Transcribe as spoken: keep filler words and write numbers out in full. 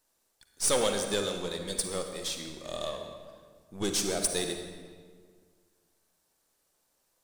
someone is dealing with a mental health issue, um, which you have stated